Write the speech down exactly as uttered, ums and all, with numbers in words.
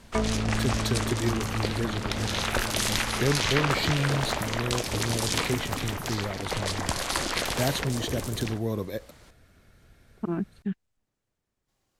to, to, to deal with the invisible. Their, their machines and their, and their education can't figure out what's going on. That's when you step into the world of... Okay.